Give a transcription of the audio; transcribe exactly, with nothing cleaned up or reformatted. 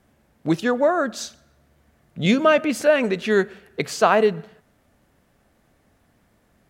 with your words. You might be saying that you're excited